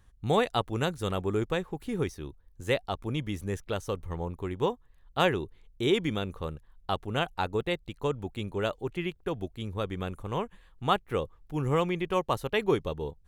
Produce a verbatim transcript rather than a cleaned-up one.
মই আপোনাক জনাবলৈ পাই সুখী হৈছো যে আপুনি বিজনেছ ক্লাছত ভ্ৰমণ কৰিব আৰু এই বিমানখন আপোনাৰ আগতে টিকট বুকিং কৰা অতিৰিক্ত বুকিং হোৱা বিমানখনৰ মাত্ৰ পোন্ধৰ মিনিটৰ পাছতে গৈ পাব।